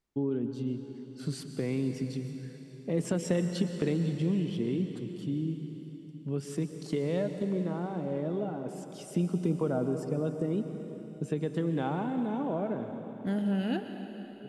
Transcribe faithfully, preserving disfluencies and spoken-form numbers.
de suspense, de... essa série te prende de um jeito que você quer terminar ela, as cinco temporadas que ela tem, você quer terminar na hora. Uhum.